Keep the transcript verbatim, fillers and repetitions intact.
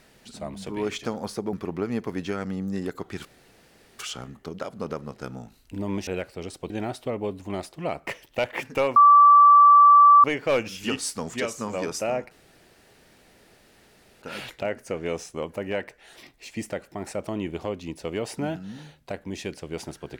Sam sobie Byłeś jeździł. tą osobą problemie, powiedziała mi mnie jako pierwsza. To dawno, dawno temu. No myślę, redaktorze, spod jedenastu albo dwunastu lat. Tak to wychodzi. Wiosną, wczesną wiosną. wiosną. Tak. Tak. tak, co wiosną. Tak jak Świstak w Punxsutawnii wychodzi co wiosnę, mm. tak my się co wiosnę spotykamy.